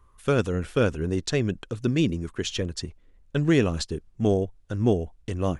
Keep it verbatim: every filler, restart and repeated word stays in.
further and further in the attainment of the meaning of Christianity, and realized it more and more in life.